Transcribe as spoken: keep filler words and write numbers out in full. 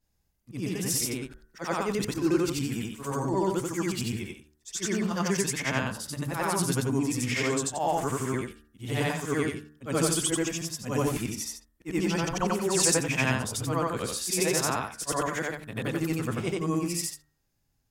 In this escape, try to get Pluto T V for a world of free T V. Stream hundreds of channels and thousands of movies and shows all for free. Yeah, free. No subscriptions, no fees. If you like twenty-four seven channels and notebooks, C S I, Star Trek, and everything from hit movies,